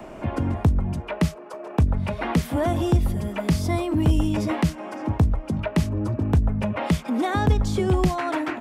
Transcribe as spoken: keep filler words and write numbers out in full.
If we're here for the same reason, and now that you